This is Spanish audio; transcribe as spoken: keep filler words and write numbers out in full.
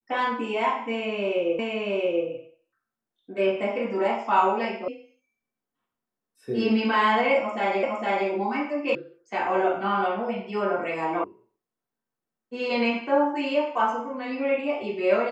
cantidad de, de, de esta escritura de fábula y todo. Y Sí. mi madre, o sea, llegó, o sea, llegó un momento en que, o sea, o lo, no, no lo vendió, lo regaló. Y en estos días paso por una librería y veo